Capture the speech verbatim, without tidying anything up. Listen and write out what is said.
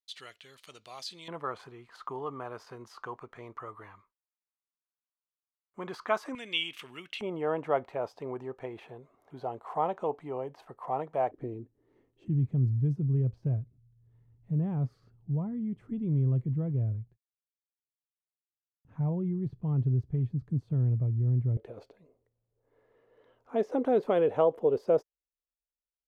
Director for the Boston University School of Medicine Scope of Pain program. When discussing the need for routine urine drug testing with your patient who's on chronic opioids for chronic back pain, she becomes visibly upset and asks, "Why are you treating me like a drug addict?" How will you respond to this patient's concern about urine drug testing? I sometimes find it helpful to assess